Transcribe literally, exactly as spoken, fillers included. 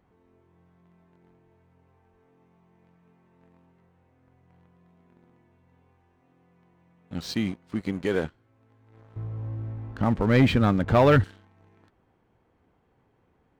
Let's see if we can get a confirmation on the color.